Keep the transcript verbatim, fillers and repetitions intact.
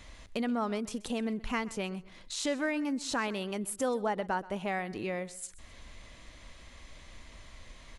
In a moment he came in panting, shivering and shining and still wet about the hair and ears.